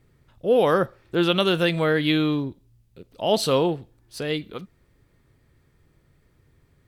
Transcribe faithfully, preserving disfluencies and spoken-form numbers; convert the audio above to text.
Or there's another thing where you also say,